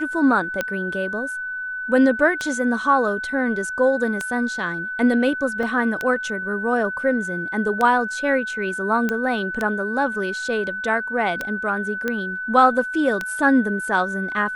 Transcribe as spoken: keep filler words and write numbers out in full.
beautiful month at Green Gables, when the birches in the hollow turned as golden as sunshine, and the maples behind the orchard were royal crimson, and the wild cherry trees along the lane put on the loveliest shade of dark red and bronzy green, while the fields sunned themselves in afternoon.